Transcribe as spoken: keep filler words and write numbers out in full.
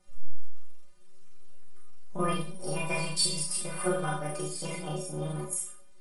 Ой, я даже через телефон могу этой херней заниматься.